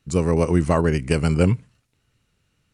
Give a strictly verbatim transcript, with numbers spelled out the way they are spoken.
over what we've already given them.